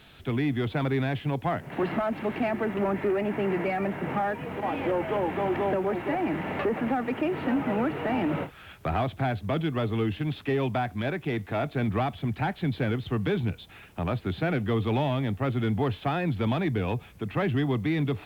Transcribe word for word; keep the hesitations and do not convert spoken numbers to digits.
to leave Yosemite National Park. Responsible campers won't do anything to damage the park. Go, go, go, go. So we're staying. This is our vacation, and we're staying. The House passed budget resolution scaled back Medicaid cuts and dropped some tax incentives for business. Unless the Senate goes along and President Bush signs the money bill, the Treasury would be in default.